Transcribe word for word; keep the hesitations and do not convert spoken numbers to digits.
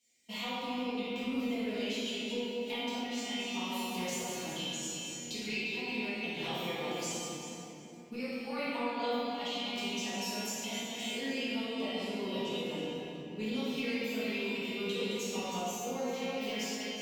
help people improve their relationship with and understanding of their self-conscious, to create happier and healthier lives. We are pouring our love and passion into these episodes, and I really hope that you will enjoy them. We love hearing from you if you enjoyed this podcast or if you have